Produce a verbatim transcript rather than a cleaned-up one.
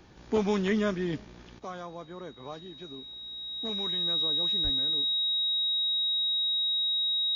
ပုံပုံငြိမ်းချမ်းပြီးတာယာဝါပြောတဲ့ကဘာကြီးဖြစ်သူပုံမူလင်းများစွာရောက်ရှိနိုင်မယ်လို့